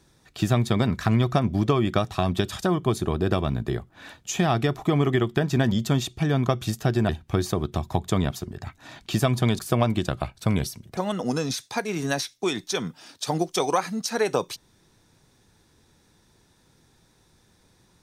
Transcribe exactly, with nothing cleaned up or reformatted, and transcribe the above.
기상청은 강력한 무더위가 다음 주에 찾아올 것으로 내다봤는데요. 최악의 폭염으로 기록된 지난 이천십팔 년과 비슷하진 않아 벌써부터 걱정이 앞섭니다. 기상청의 성환 기자가 정리했습니다. 평은 오는 십팔 일이나 십구 일쯤 전국적으로 한 차례 더 비...